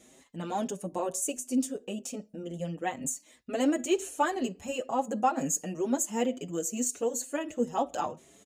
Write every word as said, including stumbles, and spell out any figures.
an amount of about sixteen to eighteen million rands. Malema did finally pay off the balance, and rumors had it it was his close friend who helped out.